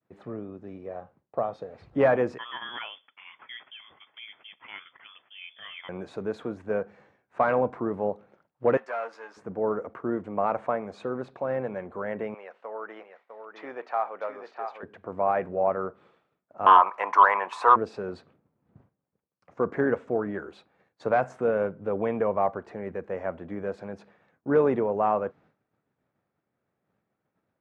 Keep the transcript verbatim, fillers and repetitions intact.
through the uh, process. Yeah, it is. And so this was the final approval. What it does is the board approved modifying the service plan and then granting the authority, the authority to the Tahoe Douglas the Tahoe. District to provide water um, and drainage services for a period of four years. So that's the, the window of opportunity that they have to do this, and it's really to allow the